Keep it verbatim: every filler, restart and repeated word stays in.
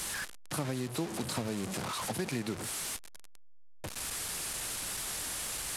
Travailler tôt ou travailler tard? En fait, les deux.